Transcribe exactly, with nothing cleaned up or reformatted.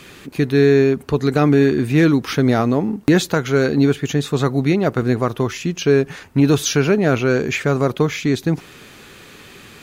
kiedy podlegamy wielu przemianom, jest także niebezpieczeństwo zagubienia pewnych wartości, czy niedostrzeżenia, że świat wartości jest tym,